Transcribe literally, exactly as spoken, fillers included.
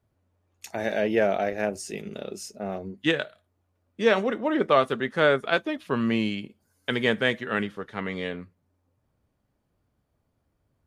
I, I yeah, I have seen those. Um, Yeah. Yeah. What What are your thoughts there? Because I think for me, and again, thank you, Ernie, for coming in.